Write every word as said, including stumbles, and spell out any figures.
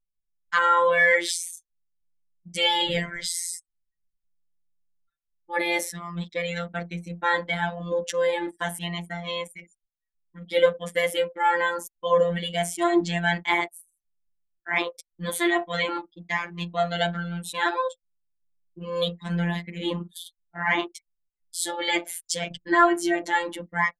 hours, days. Por eso, mis queridos participantes, hago mucho énfasis en esas S, porque los possessive pronouns por obligación llevan S, right? No se la podemos quitar ni cuando la pronunciamos, ni cuando la escribimos, right? So let's check. Now it's your time to practice.